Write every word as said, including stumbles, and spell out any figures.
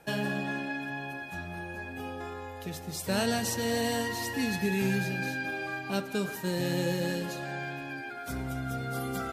Και στις θάλασσες τις γκρίζες απ' το χθες